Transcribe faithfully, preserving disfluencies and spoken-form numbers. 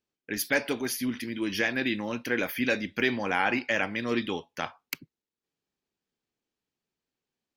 Rispetto a questi ultimi due generi, inoltre, la fila di premolari era meno ridotta.